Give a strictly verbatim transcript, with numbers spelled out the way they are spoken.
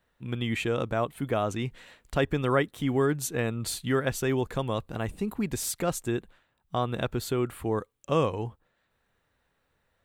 minutia about Fugazi, type in the right keywords and your essay will come up. And I think we discussed it on the episode for O.